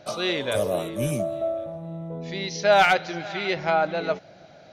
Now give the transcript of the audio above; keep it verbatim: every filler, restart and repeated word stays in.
أصيلة في ساعة فيها للف